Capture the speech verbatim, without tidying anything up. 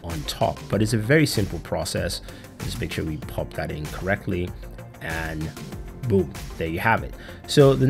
on top. But it's a very simple process. Just make sure we pop that in correctly, and boom, there you have it. So the